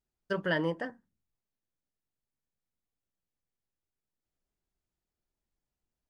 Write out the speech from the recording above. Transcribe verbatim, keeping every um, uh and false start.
¿Otro planeta?